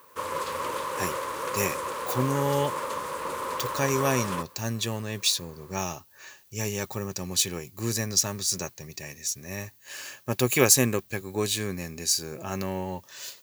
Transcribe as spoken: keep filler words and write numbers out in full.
はい。で、この都会ワインの誕生のエピソードが、いやいや、これまた面白い。偶然の産物だったみたいですね。まあ、時はせんろっぴゃくごじゅうねんです。あの、